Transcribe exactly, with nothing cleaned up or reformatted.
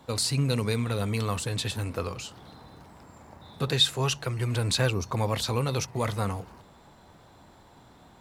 del cinc de novembre de mil nou-cents seixanta-dos. Tot és fosc amb llums encesos, com a Barcelona a dos quarts de nou.